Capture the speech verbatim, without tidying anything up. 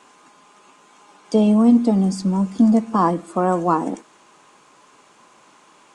They went on smoking the pipe for a while.